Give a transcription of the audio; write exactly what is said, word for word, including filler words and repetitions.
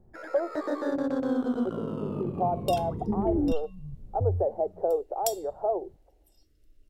Podcast. I'm your, I'm a set head coach. I am your host.